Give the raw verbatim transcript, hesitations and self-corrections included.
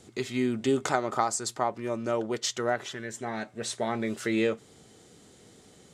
if you do come across this problem, you'll know which direction is not responding for you.